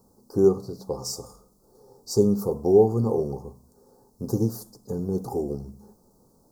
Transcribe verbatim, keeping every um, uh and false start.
keurt het wasser, zingt van boven de oren, drift in het roem,